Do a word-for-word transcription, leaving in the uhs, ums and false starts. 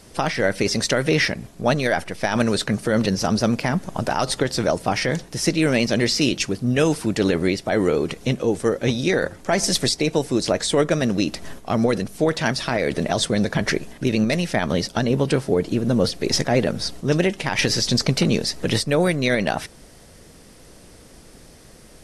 Fasher are facing starvation. One year after famine was confirmed in Zamzam camp on the outskirts of El Fasher, the city remains under siege with no food deliveries by road in over a year. Prices for staple foods like sorghum and wheat are more than four times higher than elsewhere in the country, leaving many families unable to afford even the most basic items. Limited cash assistance continues, but is nowhere near enough